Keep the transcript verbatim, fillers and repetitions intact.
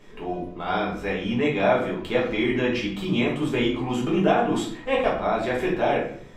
Mas é inegável que a perda de quinhentos veículos blindados é capaz de afetar